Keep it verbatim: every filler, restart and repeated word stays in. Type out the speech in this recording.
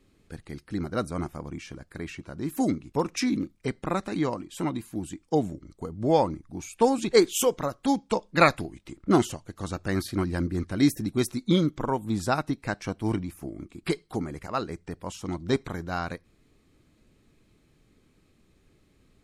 perché il clima della zona favorisce la crescita dei funghi. Porcini e prataioli sono diffusi ovunque, buoni, gustosi e soprattutto gratuiti. Non so che cosa pensino gli ambientalisti di questi improvvisati cacciatori di funghi, che, come le cavallette, possono depredare